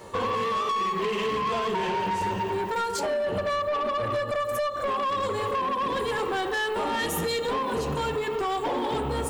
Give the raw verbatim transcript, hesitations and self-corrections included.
Мене весь свій очко від того не